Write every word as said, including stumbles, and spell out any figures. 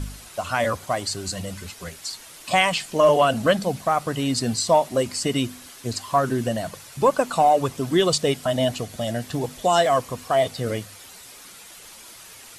the higher prices and interest rates. Cash flow on rental properties in Salt Lake City is harder than ever. Book a call with the Real Estate Financial Planner to apply our proprietary